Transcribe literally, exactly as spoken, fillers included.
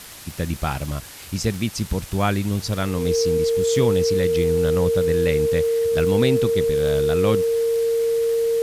di Parma. I servizi portuali non saranno messi in discussione, si legge in una nota dell'ente, dal momento che per l'alloggio